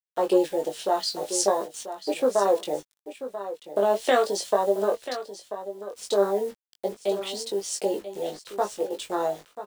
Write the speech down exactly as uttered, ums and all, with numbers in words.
I gave her the flask of salts, which revived her. But I felt his father looked, stern and anxious to escape the unprofitable trial.